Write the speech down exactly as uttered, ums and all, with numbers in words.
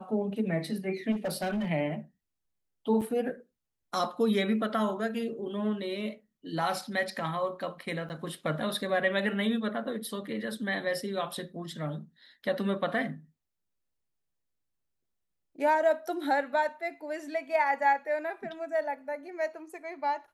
आपको उनके मैचेस देखने पसंद हैं तो फिर आपको ये भी पता होगा कि उन्होंने लास्ट मैच कहाँ और कब खेला था, कुछ पता है उसके बारे में? अगर नहीं भी पता तो इट्स ओके, जस्ट मैं वैसे ही आपसे पूछ रहा हूँ। क्या तुम्हें पता है? यार अब तुम हर बात पे क्विज लेके आ जाते हो ना, फिर मुझे लगता है कि मैं तुमसे कोई बात